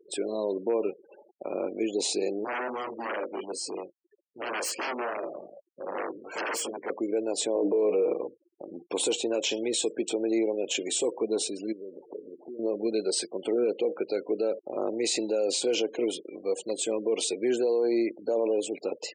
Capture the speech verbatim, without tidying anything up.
национален отбор. Вижда се енергия, вижда се нова схема. Харесва ми како игра национален отбор. По същи начин ми се опитваме да играме значи, високо, да се излиза да буде, да се контролира топка, така да а, мислим да свежа крв в национален отбор се виждало и давало резултати.